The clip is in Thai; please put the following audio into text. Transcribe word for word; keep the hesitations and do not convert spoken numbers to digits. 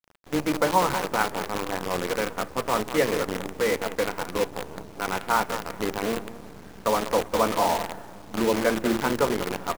จริงๆไปห้องอาหารกลางของทางโรงแรมเราเลยก็ได้นะครับเพราะตอนเที่ยงเนี่ยเรามีบุฟเฟ่ครับเป็นอาหารรวมของนานาชาตินะครับมีทั้งตะวันตกตะวันออกรวมกันฟิวชั่นก็มีนะครับ